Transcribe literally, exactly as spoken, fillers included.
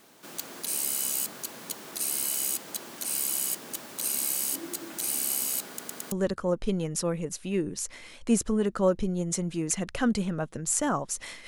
Political opinions or his views. These political opinions and views had come to him of themselves,